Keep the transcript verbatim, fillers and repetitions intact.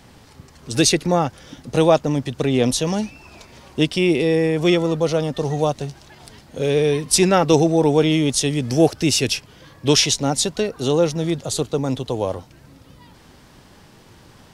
з десятьма приватними підприємцями, які виявили бажання торгувати. Ціна договору варіюється від двох тисяч до шістнадцяти, залежно від асортименту товару.